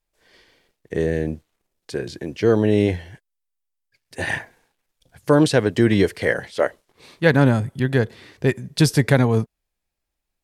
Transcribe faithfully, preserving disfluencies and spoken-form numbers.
And it says in Germany, firms have a duty of care. Sorry. Yeah, no, no, you're good. They, just to kind of